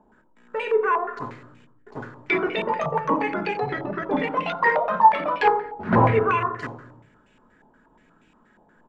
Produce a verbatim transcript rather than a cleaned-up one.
Baby rock. Baby rock.